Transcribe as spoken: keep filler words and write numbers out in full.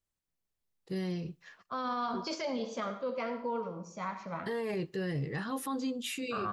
对，哦，就是你想做干锅龙虾是吧？哎对，然后放进去，